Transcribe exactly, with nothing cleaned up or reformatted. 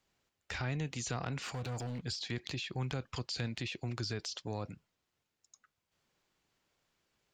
Keine dieser Anforderungen ist wirklich hundertprozentig umgesetzt worden.